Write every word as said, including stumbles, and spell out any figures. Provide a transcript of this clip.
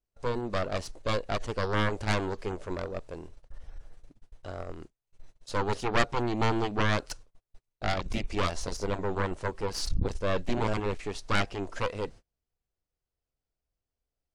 but I spent I take a long time looking for my weapon. Um, so with your weapon, you mainly want uh, D P S as the number one focus. With uh, Demon Hunter, if you're stacking crit hit